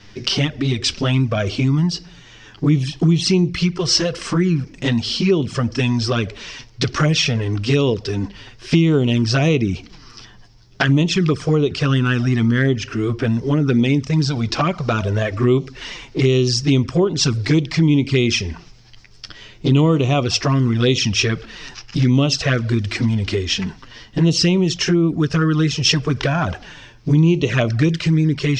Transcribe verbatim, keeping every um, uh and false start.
It can't be explained by humans. We've we've seen people set free and healed from things like depression and guilt and fear and anxiety. I mentioned before that Kelly and I lead a marriage group, and one of the main things that we talk about in that group is the importance of good communication. In order to have a strong relationship, you must have good communication. And the same is true with our relationship with God. We need to have good communication